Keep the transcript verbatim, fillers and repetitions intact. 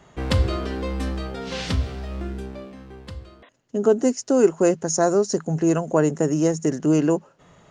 En contexto, el jueves pasado se cumplieron cuarenta días del duelo